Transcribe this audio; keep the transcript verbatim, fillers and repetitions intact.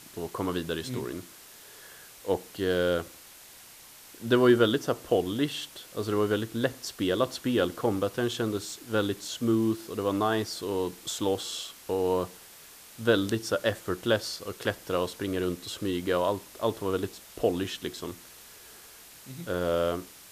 och komma vidare i storyn. Mm. Och eh, det var ju väldigt så här polished, alltså det var väldigt lättspelat spel. Combaten kändes väldigt smooth och det var nice att slåss och väldigt så här effortless att klättra och springa runt och smyga och allt, allt var väldigt polished liksom. Mm. Uh,